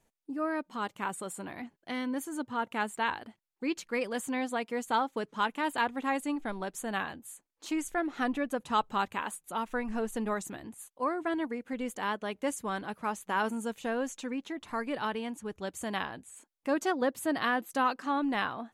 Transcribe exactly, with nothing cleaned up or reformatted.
You're a podcast listener, and this is a podcast ad. Reach great listeners like yourself with podcast advertising from Libsyn Ads. Choose from hundreds of top podcasts offering host endorsements, or run a reproduced ad like this one across thousands of shows to reach your target audience with Libsyn Ads. Go to libsyn ads dot com now.